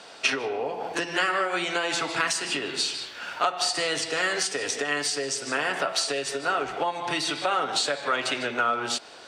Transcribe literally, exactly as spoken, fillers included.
jaw, the narrower your nasal passages. Upstairs, downstairs, downstairs the mouth, upstairs the nose. One piece of bone separating the nose